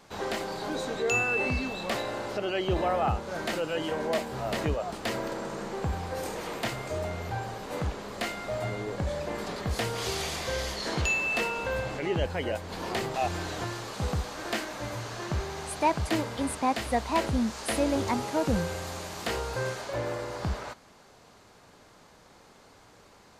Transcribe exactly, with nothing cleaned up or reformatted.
十四点一五。十六点一五是吧？十六点一五啊，对吧？这离得可以啊。Step two: Inspect the packing, sealing, and coating.